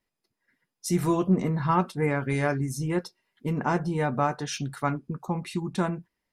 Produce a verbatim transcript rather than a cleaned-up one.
Sie wurden in Hardware realisiert, in adiabatischen Quantencomputern,